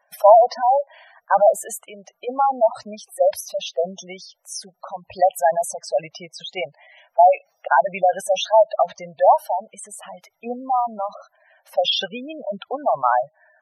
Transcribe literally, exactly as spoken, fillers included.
Vorurteil, aber es ist eben immer noch nicht selbstverständlich, zu komplett seiner Sexualität zu stehen. Weil, gerade wie Larissa schreibt, auf den Dörfern ist es halt immer noch verschrien und unnormal.